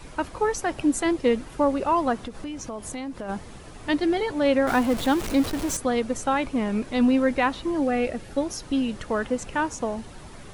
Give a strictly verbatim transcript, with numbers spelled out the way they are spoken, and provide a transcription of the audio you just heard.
Of course I consented, for we all like to please old Santa, and a minute later I had jumped into the sleigh beside him, and we were dashing away at full speed toward his castle.